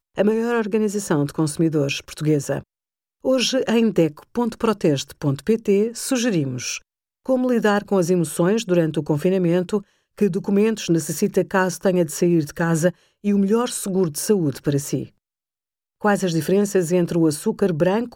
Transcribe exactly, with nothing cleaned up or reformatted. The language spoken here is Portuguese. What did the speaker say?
a maior organização de consumidores portuguesa. Hoje, em deco ponto proteste ponto pt, sugerimos como lidar com as emoções durante o confinamento, que documentos necessita caso tenha de sair de casa e o melhor seguro de saúde para si. Quais as diferenças entre o açúcar branco